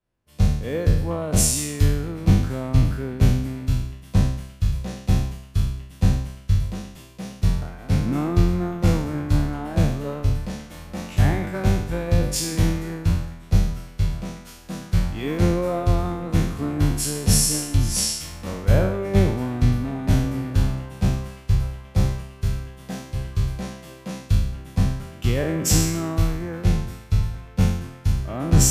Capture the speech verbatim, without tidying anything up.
It was you who conquered me. None of the women I've loved can compare to you. You are the quintessence of everyone I knew. Getting to know you,